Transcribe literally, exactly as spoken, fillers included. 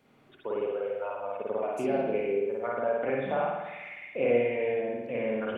fue una fotografía de, de banca de prensa eh, en los